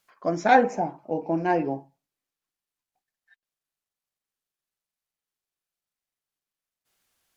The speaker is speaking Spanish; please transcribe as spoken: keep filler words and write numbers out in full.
¿Con salsa o con algo?